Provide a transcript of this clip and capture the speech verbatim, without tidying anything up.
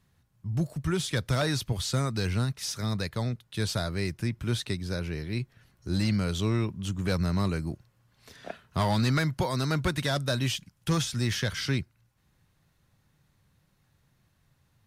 beaucoup plus que treize pour cent de gens qui se rendaient compte que ça avait été plus qu'exagéré, les mesures du gouvernement Legault. Alors, on n'est même pas, on n'a même pas été capable d'aller ch- tous les chercher.